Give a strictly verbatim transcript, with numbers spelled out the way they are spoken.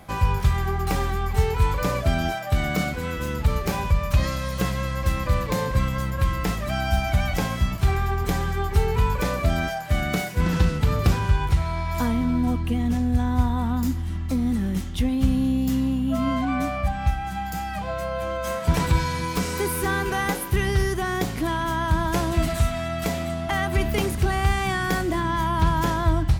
Everything's clear now.